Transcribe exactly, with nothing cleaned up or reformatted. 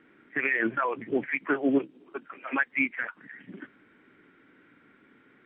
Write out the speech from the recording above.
sebenzayo ufike amateacher